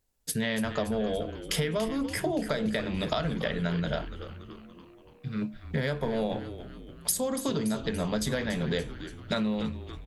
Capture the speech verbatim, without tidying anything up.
ですね。なんかもう、ケバブ協会みたいなものがあるみたいで、なんなら。うん。いや、やっぱもう、ソウルフードになってるのは間違いないので、あの、